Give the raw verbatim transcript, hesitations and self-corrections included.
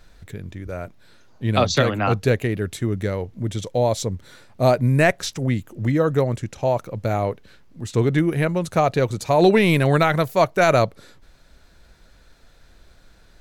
I couldn't do that. You know, oh, certainly not. A decade or two ago, which is awesome. Uh, next week, we are going to talk about, we're still going to do Hambone's Cocktail because it's Halloween and we're not going to fuck that up.